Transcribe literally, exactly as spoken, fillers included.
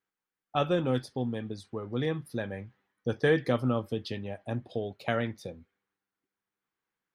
Other notable members were William Fleming, the third Governor of Virginia, and Paul Carrington.